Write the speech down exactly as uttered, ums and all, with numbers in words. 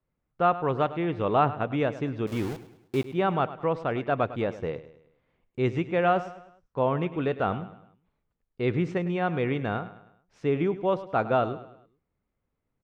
টা প্ৰজাতিৰ জলাহ হাবি আছিল যদিও এতিয়া মাত্ৰ চাৰিটা বাকী আছে: এজিকেৰাছ কৰ্নিকুলেটাম, এভিচেনিয়া মেৰিনা, চেৰিওপছ টাগাল,